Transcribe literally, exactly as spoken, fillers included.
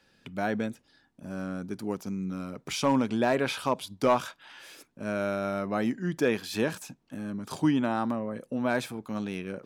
erbij bent. Uh, dit wordt een uh, persoonlijk leiderschapsdag uh, waar je u tegen zegt. Uh, met goede namen, waar je onwijs veel kan leren.